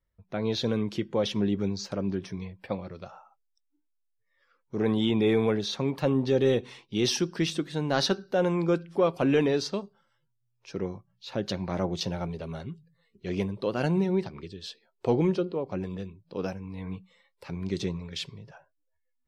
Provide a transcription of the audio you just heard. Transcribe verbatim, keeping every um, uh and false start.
땅에서는 기뻐하심을 입은 사람들 중에 평화로다. 우리는 이 내용을 성탄절에 예수 그리스도께서 나셨다는 것과 관련해서 주로 살짝 말하고 지나갑니다만 여기에는 또 다른 내용이 담겨져 있어요. 복음 전도와 관련된 또 다른 내용이 담겨져 있는 것입니다.